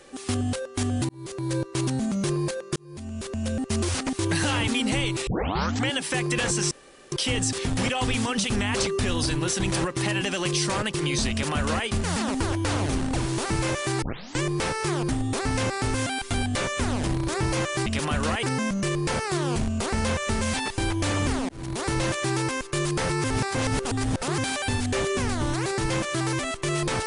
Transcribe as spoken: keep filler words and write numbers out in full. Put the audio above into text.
I mean, hey, man affected us as kids. We'd all be munching magic pills and listening to repetitive electronic music, am I right? Am I right?